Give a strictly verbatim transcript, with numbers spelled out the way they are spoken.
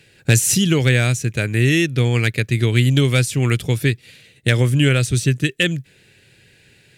Six lauréats cette année. Dans la catégorie Innovation, le trophée est revenu à la société M.